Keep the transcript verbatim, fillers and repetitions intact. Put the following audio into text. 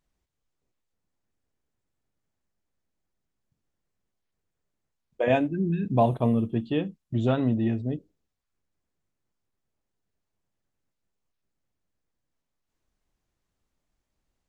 Beğendin mi Balkanları peki? Güzel miydi gezmek?